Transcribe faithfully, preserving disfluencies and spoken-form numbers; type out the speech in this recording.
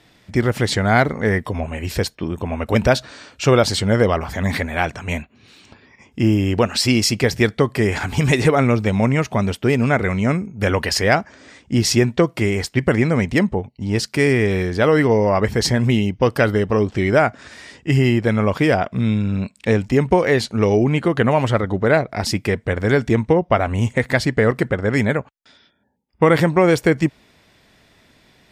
Y reflexionar, eh, como me dices tú, como me cuentas, sobre las sesiones de evaluación en general también. Y bueno, sí, sí que es cierto que a mí me llevan los demonios cuando estoy en una reunión de lo que sea y siento que estoy perdiendo mi tiempo. Y es que, ya lo digo a veces en mi podcast de productividad y tecnología, mmm, el tiempo es lo único que no vamos a recuperar, así que perder el tiempo para mí es casi peor que perder dinero. Por ejemplo, de este tipo